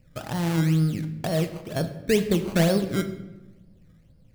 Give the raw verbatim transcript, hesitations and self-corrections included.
um, a, a big, big quail.